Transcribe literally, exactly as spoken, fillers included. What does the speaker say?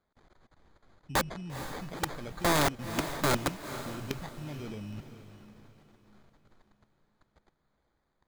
Bâtiment situé sur la commune de Marcory, dans le département de l'Aisne.